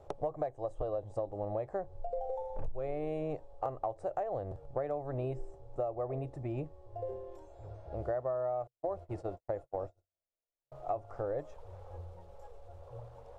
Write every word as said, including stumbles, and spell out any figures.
Welcome back to Let's Play Legend of Zelda Wind Waker. Way on Outset Island, right underneath the where we need to be, and grab our uh, fourth piece of the Triforce of Courage.